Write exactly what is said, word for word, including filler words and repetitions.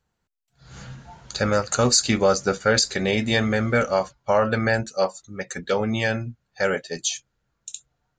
Temelkovski was the first Canadian Member of Parliament of Macedonian heritage.